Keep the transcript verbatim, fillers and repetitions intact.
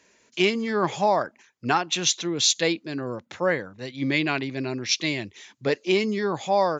in your heart, not just through a statement or a prayer that you may not even understand, but in your heart,